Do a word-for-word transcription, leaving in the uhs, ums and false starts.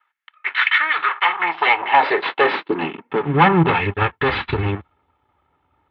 It's true that everything has its destiny, but one day that destiny